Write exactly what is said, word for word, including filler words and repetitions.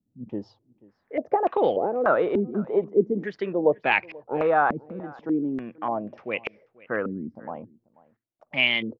which is it's kind of cool. I don't know. It, it, it, it's interesting to look back. I uh, I started streaming on Twitch fairly recently, and